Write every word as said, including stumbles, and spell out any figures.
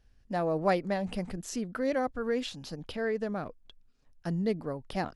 Now a white man can conceive great operations and carry them out. A Negro can't.